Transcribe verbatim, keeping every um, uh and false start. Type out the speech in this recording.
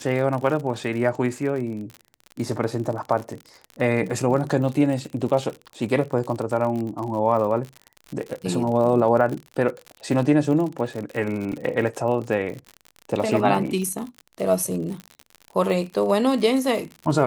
se llega a un acuerdo, pues se iría a juicio y, y se presentan las partes. Eh, eso lo bueno es que no tienes, en tu caso, si quieres puedes contratar a un, a un abogado, ¿vale? De, es un Sí, abogado laboral, pero si no tienes uno, pues el, el, el Estado te, te lo te lo asigna. Y, garantiza, te lo asigna. Correcto. Bueno, Jense, o sea,